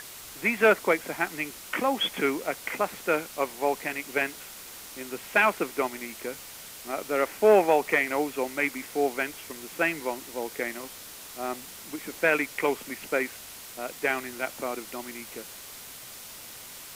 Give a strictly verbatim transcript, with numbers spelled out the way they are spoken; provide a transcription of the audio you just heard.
These earthquakes are happening close to a cluster of volcanic vents in the south of Dominica. Uh, there are four volcanoes, or maybe four vents from the same vol volcanoes, um, which are fairly closely spaced uh, down in that part of Dominica.